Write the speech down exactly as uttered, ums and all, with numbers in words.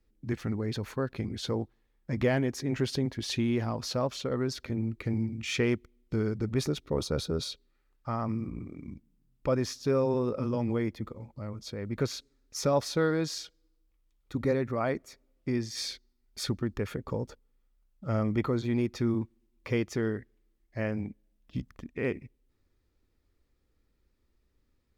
different ways of working. So again, it's interesting to see how self-service can can shape the, the business processes, um, but it's still a long way to go, I would say, because self-service, to get it right, is super difficult, um, because you need to cater and you, it,